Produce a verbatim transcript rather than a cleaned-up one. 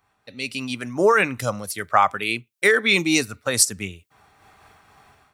at making even more income with your property, Airbnb is the place to be.